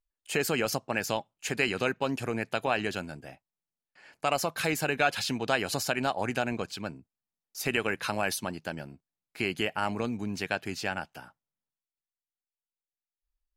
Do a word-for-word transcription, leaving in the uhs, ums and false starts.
최소 여섯 번에서 최대 여덟 번 결혼했다고 알려졌는데, 따라서 카이사르가 자신보다 여섯 살이나 어리다는 것쯤은 세력을 강화할 수만 있다면 그에게 아무런 문제가 되지 않았다.